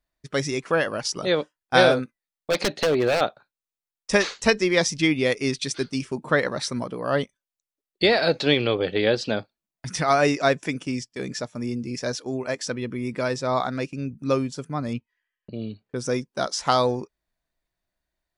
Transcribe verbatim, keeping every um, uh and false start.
He's basically a creator wrestler. Yeah, yeah. Um, I could tell you that. Ted, Ted DiBiase Junior is just the default creator wrestler model, right? Yeah, I don't even know where he is now. I, I think he's doing stuff on the indies, as all ex-W W E guys are, and making loads of money. Because mm. they that's how